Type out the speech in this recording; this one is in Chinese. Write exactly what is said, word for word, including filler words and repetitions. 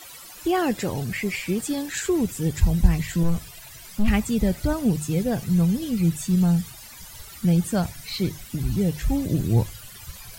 第二种是时间数字崇拜说。你还记得端午节的农历日期吗？没错，是五月初五。